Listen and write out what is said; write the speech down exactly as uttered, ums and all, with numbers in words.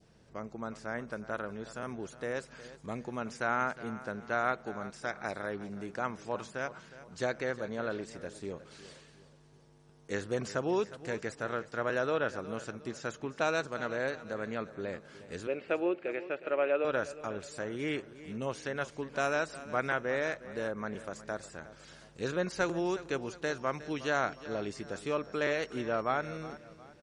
Van començar a intentar reunir-se amb vostès, van començar a intentar començar a reivindicar amb força, ja que venia la licitació. És ben sabut que aquestes treballadores, al no sentir-se escoltades, van haver de venir al ple. És ben sabut que aquestes treballadores, al seguir no sent escoltades, van haver de manifestar-se. És ben sabut que vostès van pujar la licitació al ple i davant